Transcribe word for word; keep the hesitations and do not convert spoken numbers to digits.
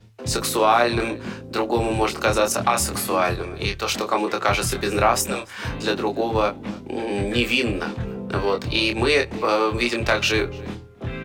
сексуальным, другому может казаться асексуальным. И то, что кому-то кажется безнравственным, для другого невинно. Вот. И мы э, видим также